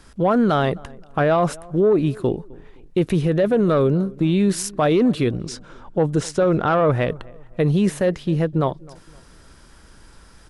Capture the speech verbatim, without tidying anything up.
One night, I asked War Eagle if he had ever known the use by Indians of the stone arrowhead, and he said he had not.